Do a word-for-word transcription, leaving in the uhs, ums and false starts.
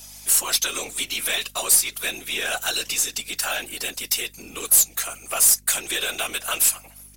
Vorstellung, wie die Welt aussieht, wenn wir alle diese digitalen Identitäten nutzen können. Was können wir denn damit anfangen?